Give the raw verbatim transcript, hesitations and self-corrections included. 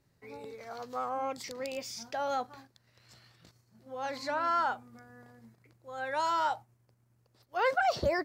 Yeah, Marjorie, stop. What's up? What up? Why is my hair